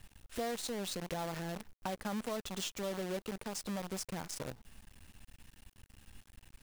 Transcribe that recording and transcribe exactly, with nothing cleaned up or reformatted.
Fair sir, said Galahad, I come for to destroy the wicked custom of this castle.